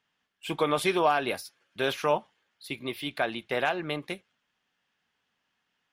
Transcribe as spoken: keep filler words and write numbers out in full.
Su conocido alias, Destro, significa literalmente